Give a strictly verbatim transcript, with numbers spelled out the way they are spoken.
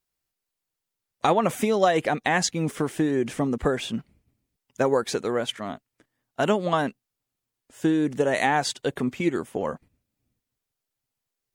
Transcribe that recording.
I want to feel like I'm asking for food from the person that works at the restaurant. I don't want food that I asked a computer for.